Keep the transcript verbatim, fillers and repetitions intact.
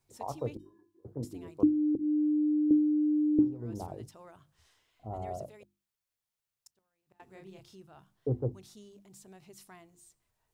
So team interesting idea. Heroes from the Torah, and there's a very story about Rabbi Akiva when he and some of his friends